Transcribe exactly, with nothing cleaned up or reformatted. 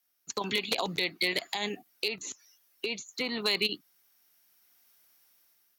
completely outdated, and it's it's still very